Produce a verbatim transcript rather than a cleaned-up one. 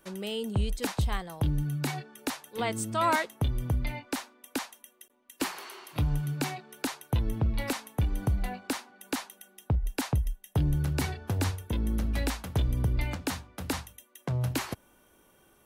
my main YouTube channel. Let's start!